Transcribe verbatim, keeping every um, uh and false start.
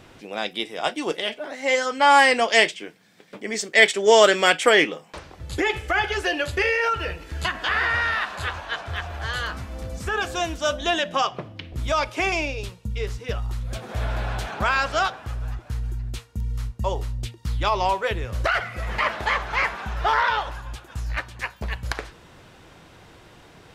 When I get here, are you an extra? Hell no, I ain't no extra. Give me some extra water in my trailer. Big Frank is in the building. Citizens of Lilliput, your king is here. Rise up. Oh, y'all already up. Oh!